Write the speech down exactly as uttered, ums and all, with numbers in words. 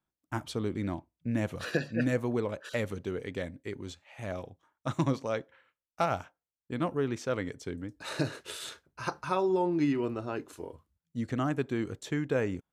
Absolutely not. Never. Never will I ever do it again. It was hell. I was like, ah, you're not really selling it to me. How long are you on the hike for? You can either do a two-day